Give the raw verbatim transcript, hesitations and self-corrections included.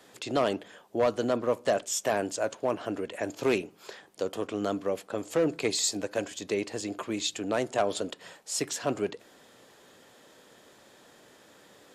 fifty-nine, while the number of deaths stands at one hundred three. The total number of confirmed cases in the country to date has increased to nine thousand six hundred.